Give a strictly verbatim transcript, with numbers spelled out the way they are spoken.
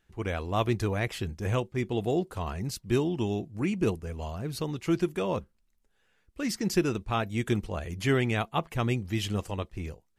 put our love into action to help people of all kinds build or rebuild their lives on the truth of God. Please consider the part you can play during our upcoming Visionathon appeal.